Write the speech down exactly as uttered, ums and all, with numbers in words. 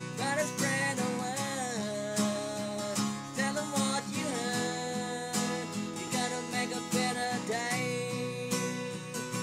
Gotta spread the word, tell them what you heard. You gotta make a better day.